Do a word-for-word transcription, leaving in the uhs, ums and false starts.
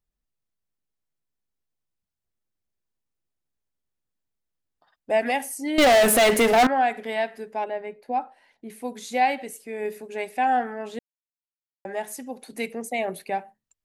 Bah merci, euh, ça a été vraiment agréable de parler avec toi. Il faut que j'y aille parce que il faut que j'aille faire à manger. Merci pour tous tes conseils en tout cas.